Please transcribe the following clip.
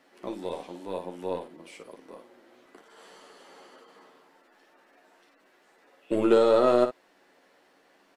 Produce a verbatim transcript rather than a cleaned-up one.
الله الله الله ما شاء الله. أولئك